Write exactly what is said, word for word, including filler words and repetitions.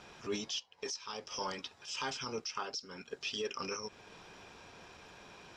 reached its high point, five hundred tribesmen appeared on the horizon.